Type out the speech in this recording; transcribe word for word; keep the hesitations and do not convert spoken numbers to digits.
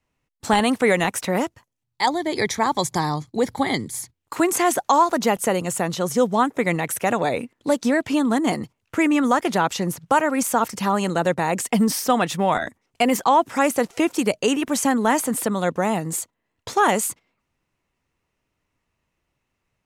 Planning for your next trip? Elevate your travel style with Quince. Quince has all the jet-setting essentials you'll want for your next getaway, like European linen, premium luggage options, buttery soft Italian leather bags, and so much more. And is all priced at fifty to eighty percent less than similar brands. Plus,